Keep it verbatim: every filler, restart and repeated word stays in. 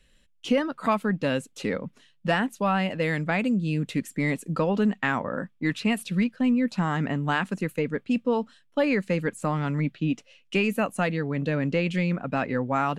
Kim Crawford does too. That's why they're inviting you to experience Golden Hour, your chance to reclaim your time and laugh with your favorite people, play your favorite song on repeat, gaze outside your window and daydream about your wild